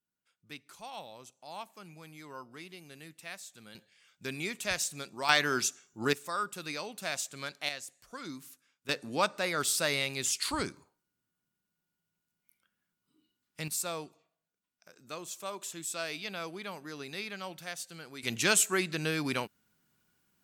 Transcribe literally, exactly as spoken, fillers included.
Because often when you are reading the New Testament, the New Testament writers refer to the Old Testament as proof that what they are saying is true. And so those folks who say, you know, we don't really need an Old Testament, we can just read the New, we don't